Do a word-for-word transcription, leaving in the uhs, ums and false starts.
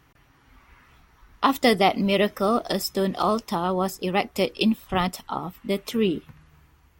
After that miracle, a stone altar was erected in front of the tree.